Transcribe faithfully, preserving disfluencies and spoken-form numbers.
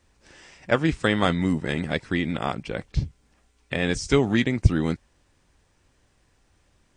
Every frame I'm moving, I create an object, and it's still reading through and